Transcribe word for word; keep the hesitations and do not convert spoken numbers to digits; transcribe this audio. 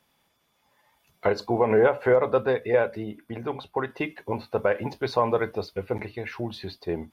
Als Gouverneur förderte er die Bildungspolitik und dabei insbesondere das öffentliche Schulsystem.